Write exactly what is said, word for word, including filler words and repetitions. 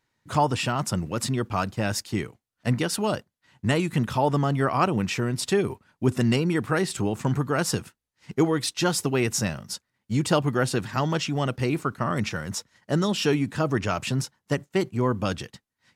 Call the shots on what's in your podcast queue. And guess what? Now you can call them on your auto insurance too with the Name Your Price tool from Progressive. It works just the way it sounds. You tell Progressive how much you want to pay for car insurance, and they'll show you coverage options that fit your budget.